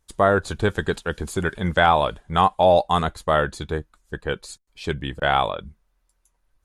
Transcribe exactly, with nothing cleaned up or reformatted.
expired certificates are considered invalid. Not all unexpired certificates should be valid.